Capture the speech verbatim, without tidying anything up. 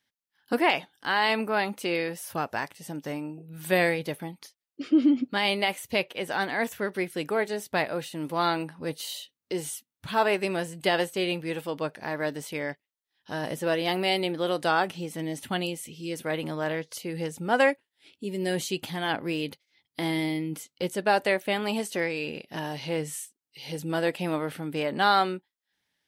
Okay, I'm going to swap back to something very different. My next pick is On Earth We're Briefly Gorgeous by Ocean Vuong, which is probably the most devastating, beautiful book I read this year. Uh, it's about a young man named Little Dog. He's in his twenties. He is writing a letter to his mother, even though she cannot read. And it's about their family history. Uh, his his mother came over from Vietnam.